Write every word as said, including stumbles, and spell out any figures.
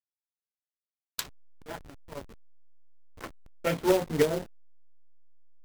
Thanks for watching, guys.